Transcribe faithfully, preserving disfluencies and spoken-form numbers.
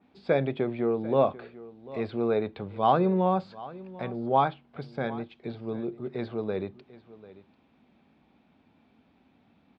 percentage of your look is related to volume loss, and what percentage is, re is related